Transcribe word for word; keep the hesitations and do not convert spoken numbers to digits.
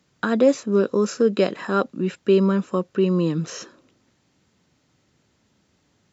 others will also get help with payment for premiums